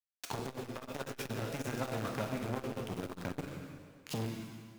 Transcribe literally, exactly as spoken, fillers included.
כל זאת דיברתי על זה שלדעתי זה רע למכבי ולא לא טוב למכבי כי